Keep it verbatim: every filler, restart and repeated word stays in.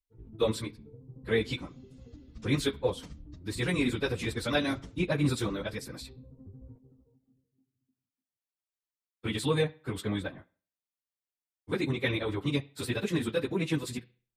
Том Смит, Крейг Хикман. Принцип ОЗ. Достижение результатов через персональную и организационную ответственность. Предисловие к русскому изданию. В этой уникальной аудиокниге сосредоточены результаты более чем двадцати